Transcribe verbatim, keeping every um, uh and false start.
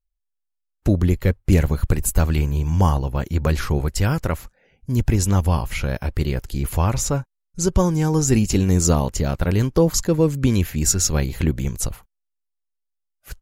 Публика первых представлений Малого и Большого театров, не признававшая оперетки и фарса, заполняла зрительный зал театра Лентовского в бенефисы своих любимцев. В